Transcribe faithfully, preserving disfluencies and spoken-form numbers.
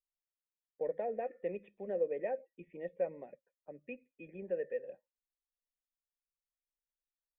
Portal d'arc de mig punt adovellat i finestra amb marc, ampit i llinda de pedra.